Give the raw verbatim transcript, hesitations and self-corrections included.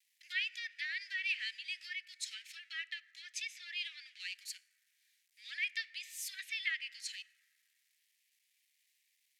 खै त दानबारे हामीले गरेको छलफलबाट पछि सरिरहनु भएको छ। मलाई त विश्वासै लागेको छैन।